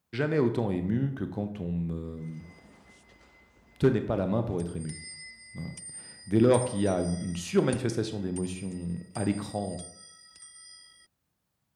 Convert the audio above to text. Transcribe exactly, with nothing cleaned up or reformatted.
Jamais autant ému que quand on me tenait pas la main pour être ému. Voilà. Dès lors qu'il y a une, une surmanifestation d'émotions à l'écran,